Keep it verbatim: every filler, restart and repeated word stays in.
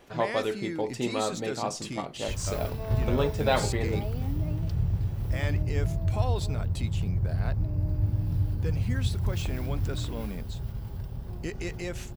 help Matthew, other people team Jesus up, make awesome teach, projects. So uh, the know, link to that will be in the... And if Paul's not teaching that, then here's the question in First Thessalonians. If